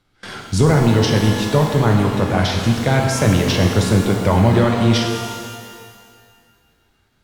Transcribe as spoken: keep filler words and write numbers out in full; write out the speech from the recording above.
Zorán Milosevic tartományi oktatási titkár személyesen köszöntötte a magyar és